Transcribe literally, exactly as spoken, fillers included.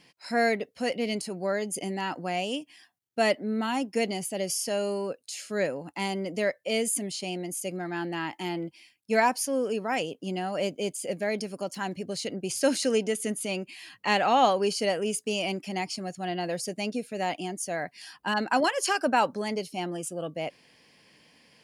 heard put it into words in that way. But my goodness, that is so true. And there is some shame and stigma around that. And you're absolutely right. You know, it, it's a very difficult time. People shouldn't be socially distancing at all. We should at least be in connection with one another. So thank you for that answer. Um, I want to talk about blended families a little bit.